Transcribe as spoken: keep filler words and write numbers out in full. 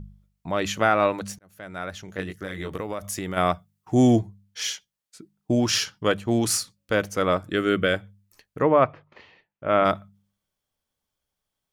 ma is vállalom, hogy szerintem fennállásunk egyik legjobb rovat címe a hús, hús vagy húsz perccel a jövőbe rovat. Uh,